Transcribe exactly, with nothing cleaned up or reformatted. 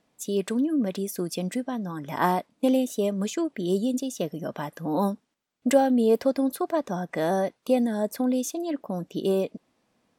其中有没的苏建追吧弄了，那连些没手笔眼睛些个要把动，这米拖动粗把多个，电脑从那些年空的，